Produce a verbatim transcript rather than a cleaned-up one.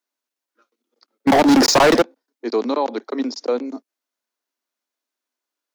Morningside est au nord de Commiston.